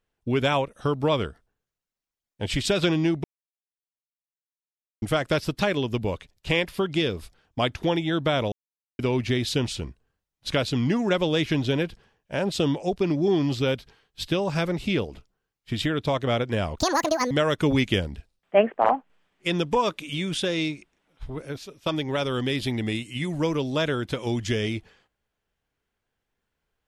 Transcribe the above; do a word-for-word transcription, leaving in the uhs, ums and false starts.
without her brother. And she says in a new book, in fact, that's the title of the book, Can't Forgive, My twenty-Year Battle with O J. Simpson. It's got some new revelations in it and some open wounds that still haven't healed. She's here to talk about it now. Kim, welcome to America Weekend. Thanks, Paul. In the book, you say something rather amazing to me. You wrote a letter to O J